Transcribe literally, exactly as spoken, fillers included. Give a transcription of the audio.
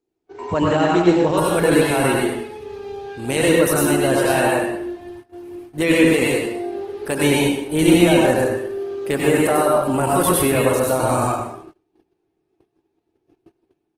पंजाबी के बहुत बड़े लिखारी मेरे पसंदीदा शायर जेड़े ने कदी इन्नी आदत कि बेटा मैं खुश फिर बसदा हाँ।